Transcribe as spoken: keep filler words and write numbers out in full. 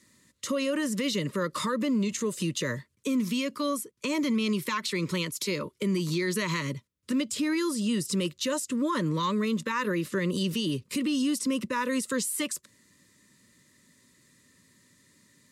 Toyota's vision for a carbon-neutral future. In vehicles and in manufacturing plants, too, in the years ahead. The materials used to make just one long-range battery for an E V could be used to make batteries for six...